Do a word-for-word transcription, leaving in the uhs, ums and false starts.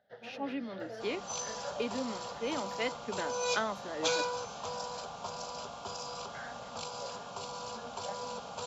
changer mon dossier et de montrer en fait que ben un ça n'avait pas